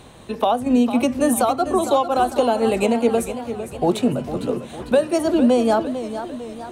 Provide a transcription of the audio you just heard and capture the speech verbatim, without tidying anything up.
अल्फाज ही नहीं, क्योंकि इतने ज़्यादा प्रो स्वैपर आजकल आने लगे ना कि बस पूछिए मत तुम लोग। वेल गाइस, अभी मैं यहाँ पे